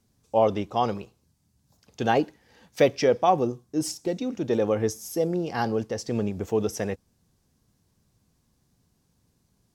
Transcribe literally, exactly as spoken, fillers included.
or the economy. Tonight, Fed Chair Powell is scheduled to deliver his semi-annual testimony before the Senate.